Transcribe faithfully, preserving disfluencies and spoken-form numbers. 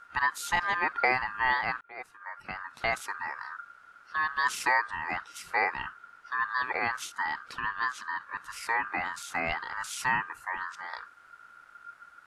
but it's suddenly reported very unfair from her kind of fascinator. He would miss surgery and his father. He would never understand to revisit it with the sword by his side and a sword before his name.